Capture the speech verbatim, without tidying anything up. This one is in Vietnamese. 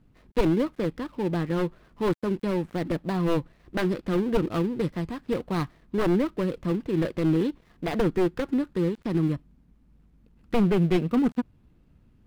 chuyển nước về các hồ Bà Râu, hồ Sông Châu và đập Ba Hồ bằng hệ thống đường ống để khai thác hiệu quả nguồn nước của hệ thống thủy lợi Tân Mỹ đã đầu tư cấp nước tưới cho nông nghiệp. Tỉnh Bình Định có một